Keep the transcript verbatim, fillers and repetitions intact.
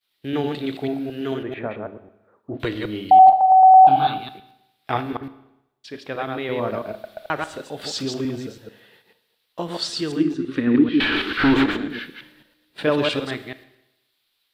não tinha como não deixar o palhaço. A mãe. A mãe. Cada meia hora. A arte oficializa. Oficializa. Félix. Félix também.